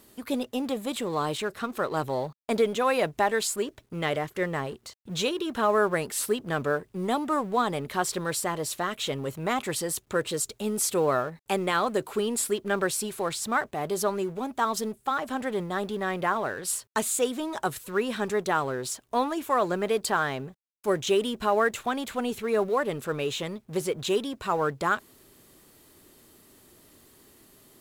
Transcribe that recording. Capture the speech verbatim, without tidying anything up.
you can individualize your comfort level and enjoy a better sleep night after night. J D Power ranks Sleep Number number one in customer satisfaction with mattresses purchased in-store. And now the Queen Sleep Number C four Smart Bed is only one thousand five hundred ninety-nine dollars, a saving of three hundred dollars, only for a limited time. For J D Power twenty twenty-three award information, visit j d power dot com.